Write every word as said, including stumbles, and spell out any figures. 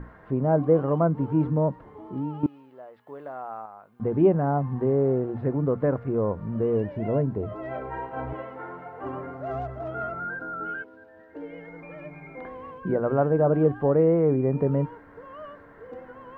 final del romanticismo y la escuela de Viena del segundo tercio del siglo veinte. Y al hablar de Gabriel Fauré, evidentemente